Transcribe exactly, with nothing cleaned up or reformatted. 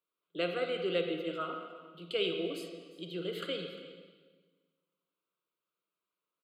la vallée de la Bévéra, du Kairos et du Réfréi.